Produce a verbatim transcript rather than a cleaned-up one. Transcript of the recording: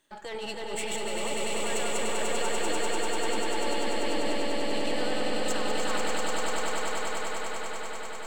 करने की कोशिश करो।